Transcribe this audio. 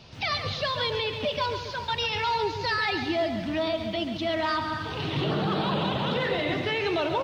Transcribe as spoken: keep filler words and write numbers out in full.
Stop shoving me! Pick out somebody your own size, you great big giraffe!